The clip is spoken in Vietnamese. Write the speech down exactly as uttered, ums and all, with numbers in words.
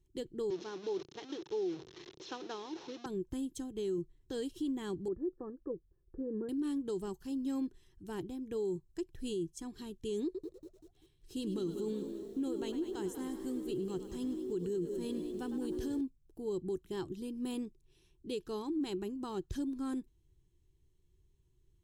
được đổ vào bột đã được ủ. Sau đó khuấy bằng tay cho đều, tới khi nào bột hết vón cục thì mới mang đồ vào khay nhôm và đem đồ cách thủy trong hai tiếng. Khi mở vung, nồi bánh tỏa ra hương vị ngọt thanh của đường phên và mùi thơm của bột gạo lên men. Để có mẻ bánh bò thơm ngon,